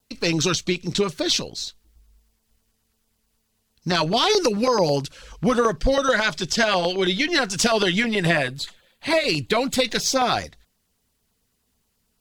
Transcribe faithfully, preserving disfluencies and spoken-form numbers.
things or speaking to officials. Now, why in the world would a reporter have to tell, would a union have to tell their union heads, hey, don't take a side?